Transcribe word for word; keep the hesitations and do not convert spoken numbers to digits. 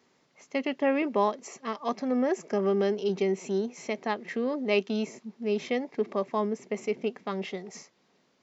statutory boards are autonomous government agencies set up through legislation to perform specific functions